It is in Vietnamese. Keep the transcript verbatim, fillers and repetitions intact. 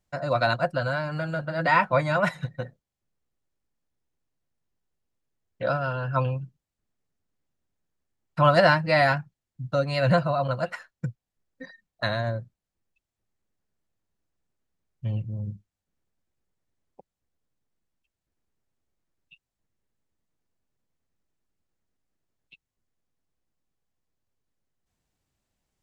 Nó- hoặc là làm ít là nó nó nó, nó đá khỏi nhóm á. Kiểu ờ, không không làm ít hả, ghê à. Tôi nghe là nó không ông làm ít. À. Ừ, ừ.